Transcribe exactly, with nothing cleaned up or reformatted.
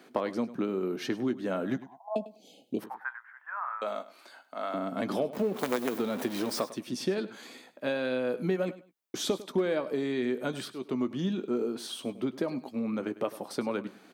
Par exemple, chez vous, eh bien, Luc, le français Luc Julia, un, un grand ponte, on va dire, de l'intelligence artificielle. Euh, mais software et industrie automobile euh, sont deux termes qu'on n'avait pas forcément l'habitude